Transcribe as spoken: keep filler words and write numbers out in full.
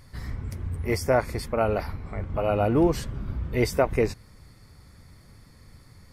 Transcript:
esta que es para la, para la luz, esta que es